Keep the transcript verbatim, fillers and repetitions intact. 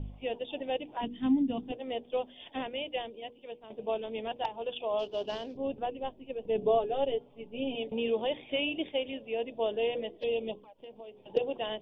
پیاده شدیم ولی از همون داخل مترو همه جمعیتی که به سمت بالا میومد در حال شعار دادن بود. ولی وقتی که به بالا رسیدیم نیروهای خیلی خیلی زیادی بالای مترو مفتح وایساده بودن.